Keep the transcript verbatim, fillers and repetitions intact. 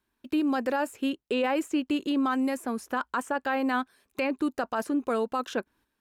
T Madras ही AICTE मान्य संस्था आसा काय ना तें तूं तपासून पळोवपाक शकता?